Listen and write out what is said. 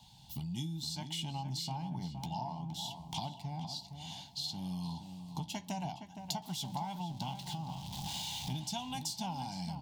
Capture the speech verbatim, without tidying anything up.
a news section on the site. We have blogs, podcasts. So go check that out. tucker survival dot com. And until next time.